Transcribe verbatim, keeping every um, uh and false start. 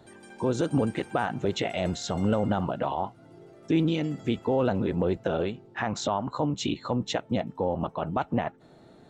Cô rất muốn kết bạn với trẻ em sống lâu năm ở đó. Tuy nhiên, vì cô là người mới tới, hàng xóm không chỉ không chấp nhận cô mà còn bắt nạt.